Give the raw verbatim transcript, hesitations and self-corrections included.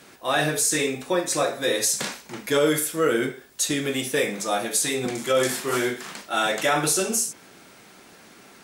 I have seen points like this go through too many things. I have seen them go through uh, gambesons.